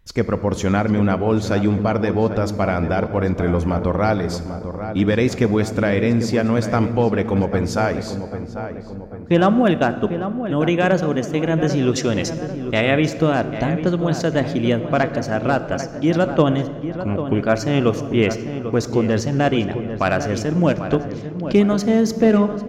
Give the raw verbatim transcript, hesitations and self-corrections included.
que proporcionarme una bolsa y un par de botas para andar por entre los matorrales, y veréis que vuestra herencia no es tan pobre como pensáis. Que el amo del gato no brigara sobre estas grandes ilusiones, que haya visto dar tantas muestras de agilidad para cazar ratas y ratones, como colgarse de los pies o esconderse en la harina para hacerse el muerto, que no se esperó